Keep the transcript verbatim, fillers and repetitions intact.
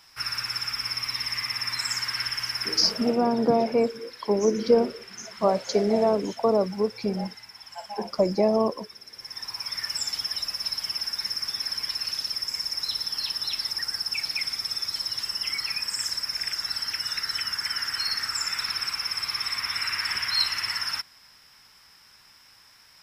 Ni bangahe ku buryo wakenera gukora booking ukajyaho